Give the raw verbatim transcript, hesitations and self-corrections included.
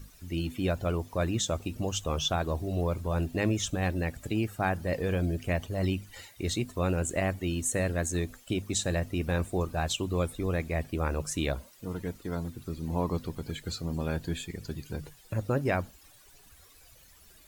fiatalokkal is, akik mostanság a humorban nem ismernek tréfát, de örömüket lelik, és itt van az erdélyi szervezők képviseletében Forgács Rudolf. Jó reggelt kívánok, szia! Jó reggelt kívánok, üdvözlöm a hallgatókat, és köszönöm a lehetőséget, hogy itt lett. Hát nagyjából